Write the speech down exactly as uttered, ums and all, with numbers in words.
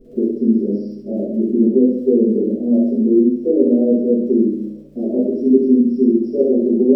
with Jesus. Uh, you've been a great friend and heart to me, full of knowledge of the uh, opportunity to travel the world.